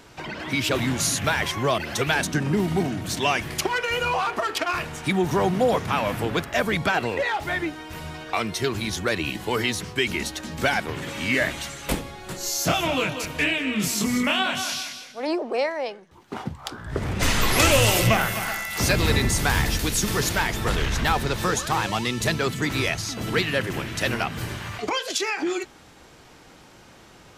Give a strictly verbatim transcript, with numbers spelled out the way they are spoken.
He shall use Smash Run to master new moves like... Tornado Uppercut! He will grow more powerful with every battle. Yeah, baby! Until he's ready for his biggest battle yet. Settle it in Smash! What are you wearing? Little Mac! Settle it in Smash with Super Smash Brothers, now for the first time on Nintendo three D S. Rated everyone, ten and up. Who's the champ?